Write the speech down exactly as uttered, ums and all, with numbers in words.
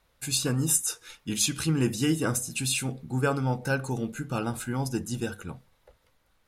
Confucianiste, il supprime les vieilles institutions gouvernementales corrompues par l'influence des divers clans.